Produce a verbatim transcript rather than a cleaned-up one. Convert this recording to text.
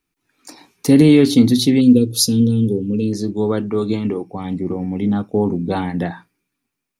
Teriiyo kintu kibi nga kusanga ng'omulenzi gw'obadde ogenda okwanjula omulinako oluganda.